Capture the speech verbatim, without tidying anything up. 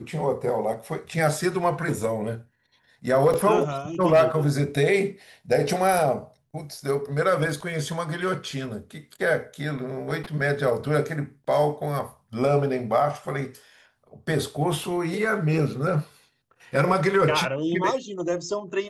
tinha um hotel lá que foi, tinha sido uma prisão, né? E a outra foi o Aham, hotel lá que entendi. eu visitei. Daí tinha uma. Putz, deu a primeira vez que conheci uma guilhotina. O que, que é aquilo? Um oito metros de altura, aquele pau com a lâmina embaixo. Falei, o pescoço ia mesmo, né? Era uma guilhotina. Cara, eu imagino, deve ser um trem